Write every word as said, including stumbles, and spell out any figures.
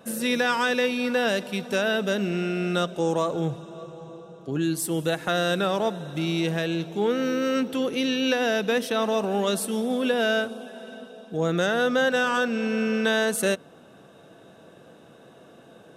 نزل علينا كتابا نقرأه قل سبحان ربي هل كنت إلا بشرا رسولا وما منع الناس